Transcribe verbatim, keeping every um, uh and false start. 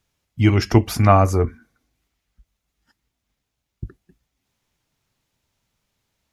Ihre Stupsnase.